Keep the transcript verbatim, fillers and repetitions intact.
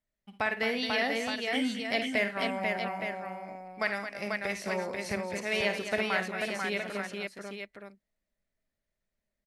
Un par de días, par de días el perro, el perro, el perro, bueno, bueno empezó, pues, empezó, se, se veía súper mal, súper mal, de pronto.